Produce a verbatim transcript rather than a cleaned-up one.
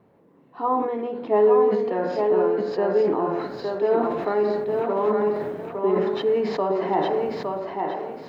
How many calories does a serving of stir-fried prawn with chili sauce have?